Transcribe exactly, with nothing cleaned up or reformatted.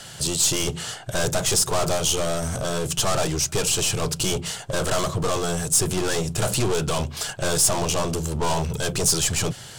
dzieci. Tak się składa, że wczoraj już pierwsze środki w ramach obrony cywilnej trafiły do samorządów, bo pięćset osiemdziesiąt